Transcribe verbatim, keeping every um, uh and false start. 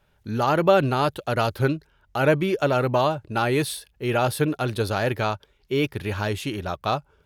لاربا Nath Irathen عربی الأربعاء Nath Irathen الجزائر کا ایک رہائشی علاقہ